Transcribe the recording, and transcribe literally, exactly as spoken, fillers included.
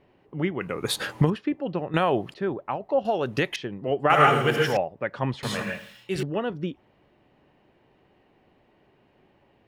we would know this. Most people don't know, too. Alcohol addiction, well, rather the withdrawal that comes from it, is one of the